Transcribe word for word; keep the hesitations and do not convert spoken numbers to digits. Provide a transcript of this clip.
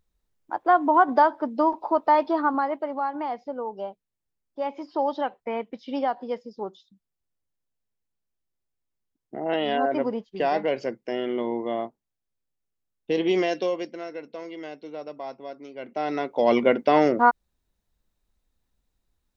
मतलब बहुत दक दुख होता है कि हमारे परिवार में ऐसे लोग हैं कि ऐसी सोच रखते हैं, पिछड़ी जाति जैसी सोच। हाँ बहुत यार, ही अब बुरी चीज क्या है। कर सकते हैं इन लोगों का। फिर भी मैं तो अब इतना करता हूँ कि मैं तो ज्यादा बात बात नहीं करता, ना कॉल करता हूँ। हाँ